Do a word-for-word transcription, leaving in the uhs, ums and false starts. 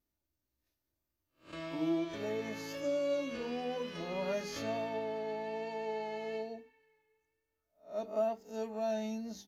Oh, bless the Lord, my soul, above the rains